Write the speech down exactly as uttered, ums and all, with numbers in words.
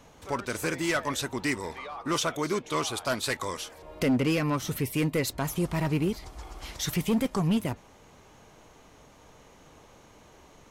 Por tercer día consecutivo, los acueductos están secos. ¿Tendríamos suficiente espacio para vivir? ¿Suficiente comida